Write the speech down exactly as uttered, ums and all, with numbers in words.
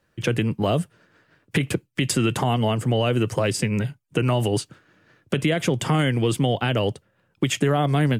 which I didn't love. Picked bits of the timeline from all over the place in the, the novels. But the actual tone was more adult, which there are moments